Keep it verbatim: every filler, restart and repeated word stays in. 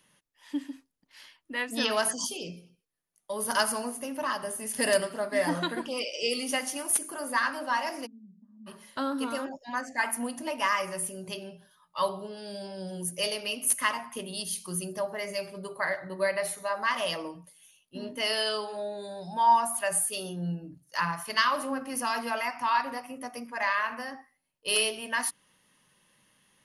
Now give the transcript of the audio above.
Deve ser E eu legal. assisti os as onze temporadas esperando pra ver ela, porque eles já tinham se cruzado várias vezes, sabe. Porque tem um Aham. umas partes muito legais, assim, tem alguns elementos característicos, então, por exemplo, do quar do guarda-chuva amarelo. Hum. Então, mostra, assim, a final de um episódio aleatório da quinta temporada, ele na